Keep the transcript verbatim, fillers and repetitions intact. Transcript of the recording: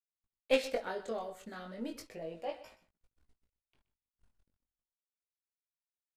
Echte Altoaufnahme mit Playback.